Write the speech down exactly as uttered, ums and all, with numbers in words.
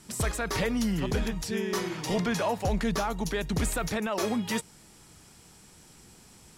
Sag's halt Penny. Kamillentee. Rubbelt auf Onkel Dagobert, du bist der Penner und gehst